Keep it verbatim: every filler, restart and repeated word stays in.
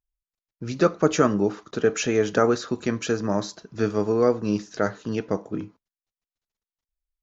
"Widok pociągów, które przejeżdżały z hukiem przez most, wywoływał w niej strach i niepokój."